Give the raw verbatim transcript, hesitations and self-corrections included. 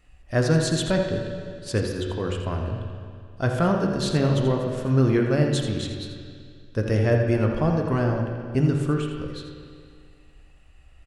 As I suspected, says this correspondent, I found that the snails were of a familiar land species, that they had been upon the ground in the first place.